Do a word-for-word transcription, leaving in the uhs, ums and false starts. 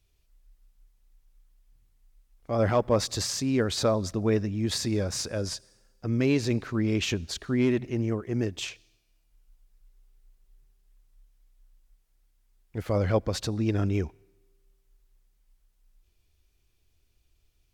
Father, help us to see ourselves the way that you see us, as amazing creations created in your image. And Father, help us to lean on you.